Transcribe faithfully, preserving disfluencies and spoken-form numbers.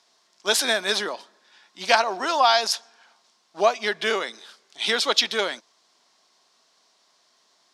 Listen in, Israel. You got to realize what you're doing. Here's what you're doing.